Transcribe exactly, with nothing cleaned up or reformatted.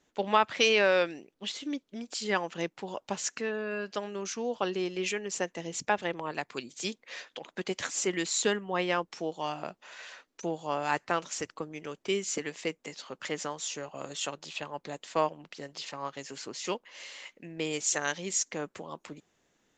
Pour moi, après, euh, je suis mi- mitigée en vrai, pour, parce que dans nos jours, les, les jeunes ne s'intéressent pas vraiment à la politique. Donc peut-être c'est le seul moyen pour, euh, pour euh, atteindre cette communauté, c'est le fait d'être présent sur, euh, sur différentes plateformes ou bien différents réseaux sociaux. Mais c'est un risque pour un politique.